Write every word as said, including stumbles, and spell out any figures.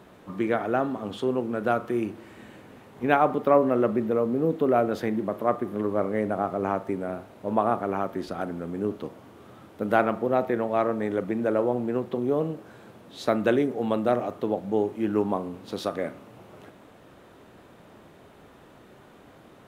Biga alam, ang sunog na dati, inaabot raw na labindalawang minuto, lalo sa hindi matraffic na lugar ngayon nakakalahati na o makakalahati sa anim na minuto. Tandaan po natin, noong araw na yung labindalawang minutong yon, sandaling umandar at tumakbo yung lumang sasakyan.